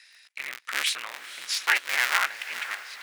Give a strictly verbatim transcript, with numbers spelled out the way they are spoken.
an impersonal and slightly ironic interest.